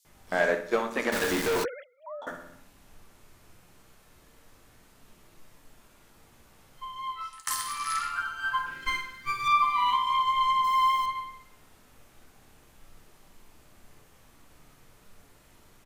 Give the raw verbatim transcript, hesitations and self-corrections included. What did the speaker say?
Alright, I don't think I'm going to be building.